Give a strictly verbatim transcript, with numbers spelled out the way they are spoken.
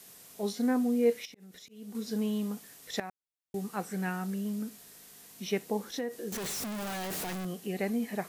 oznamuje všem příbuzným, přátelům a známým, že pohřeb zesnulé paní Ireny Hrachové